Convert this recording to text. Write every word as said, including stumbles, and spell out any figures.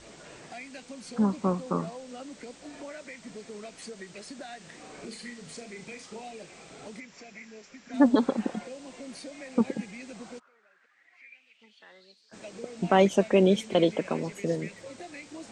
Ainda a condição do produtor rural lá no campo mora bem, porque o produtor rural precisa vir para a cidade, os filhos precisam vir para a escola, alguém precisa vir no hospital. Então, uma condição melhor de vida para o produtor rural. 倍速にしたりとかもするんです。